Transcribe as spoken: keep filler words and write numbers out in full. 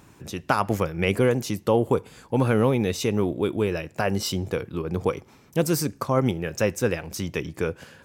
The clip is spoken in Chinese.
其实大部分每个人其实都会，我们很容易的陷入为未来担心的轮回。那这是 Carmy 呢在这两季的一个